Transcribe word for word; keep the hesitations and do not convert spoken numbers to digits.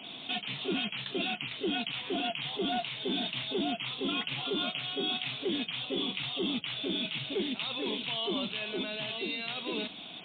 ابو فاضل ملدي ابو